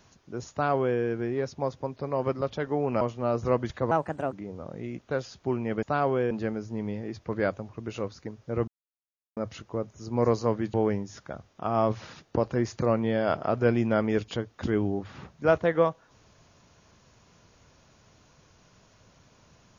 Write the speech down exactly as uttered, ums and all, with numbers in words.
stały, jest most pontonowy, dlaczego u nas można zrobić kawałka drogi, no i też wspólnie by stały, będziemy z nimi i z powiatem chrubieszowskim robili na przykład z Morozowic-Wołyńska, a w, po tej stronie Adelina Mirczek-Kryłów. Dlatego